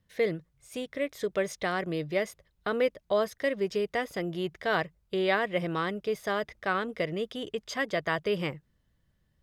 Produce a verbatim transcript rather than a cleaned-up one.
Film secret superstar में व्यस्त Amit Oscar विजेता संगीतकार ए आर रहमान के साथ काम करने की इच्छा जताते हैं.